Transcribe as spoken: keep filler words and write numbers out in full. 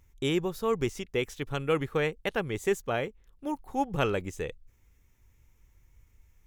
এই বছৰ বেছি টেক্স ৰিফাণ্ডৰ বিষয়ে এটা মেছেজ পাই মোৰ খুব ভাল লাগিছে।